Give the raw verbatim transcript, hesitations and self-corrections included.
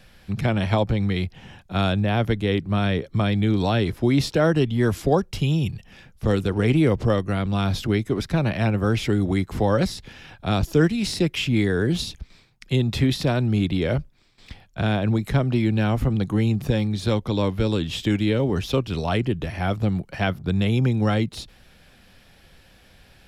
and kind of helping me uh, navigate my, my new life. We started year fourteen for the radio program last week. It was kind of anniversary week for us. Uh, thirty-six years in Tucson media. Uh, and we come to you now from the Green Things Zocalo Village studio. We're so delighted to have them have the naming rights